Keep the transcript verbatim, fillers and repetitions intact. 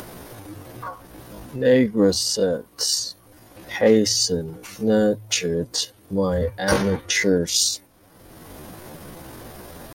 Negrosettes hasten nurtured my amateurs.